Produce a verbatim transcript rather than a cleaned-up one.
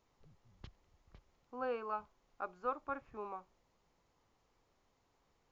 лейла обзор парфюма